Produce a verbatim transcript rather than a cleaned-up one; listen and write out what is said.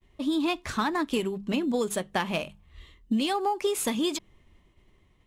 नहीं है खाना के रूप में बोल सकता है। नियमों की सही